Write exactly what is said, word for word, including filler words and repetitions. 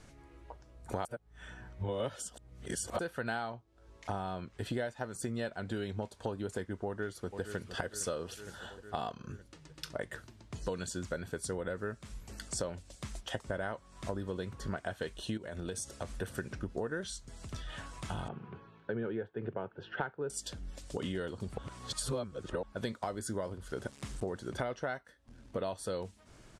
Wow. It's it for now. Um, if you guys haven't seen yet, I'm doing multiple U S A group orders with different types of um, like bonuses, benefits, or whatever. So check that out. I'll leave a link to my F A Q and list of different group orders. Um, let me know what you guys think about this track list, what you're looking for. So um, I think obviously we're all looking for the forward to the title track, but also